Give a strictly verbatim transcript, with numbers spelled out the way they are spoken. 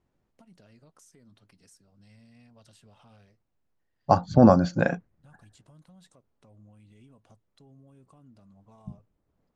ぱり大学生の時ですよね、私は。はい。あ、そうなんですね。なんか一番楽しかった思い出、今パッと思い浮かんだのが、